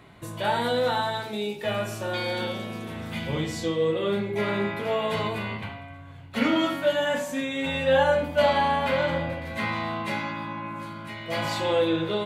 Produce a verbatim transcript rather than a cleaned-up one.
Escala mi casa, hoy solo encuentro cruces y danza. Paso el